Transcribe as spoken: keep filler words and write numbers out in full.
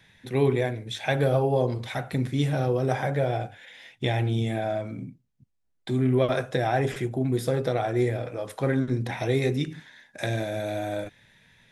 كنترول، يعني مش حاجة هو متحكم فيها ولا حاجة، يعني آم، طول الوقت عارف يكون بيسيطر عليها. الأفكار الانتحارية دي آه،